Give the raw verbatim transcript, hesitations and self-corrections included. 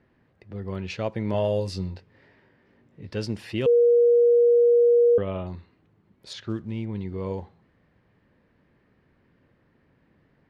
People are going to shopping malls, and it doesn't feel uh, scrutiny when you go